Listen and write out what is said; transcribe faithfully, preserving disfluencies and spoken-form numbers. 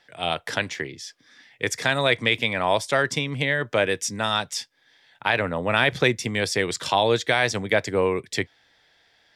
uh, countries. It's kind of like making an all-star team here, but it's not, I don't know. When I played Team U S A, it was college guys, and we got to go to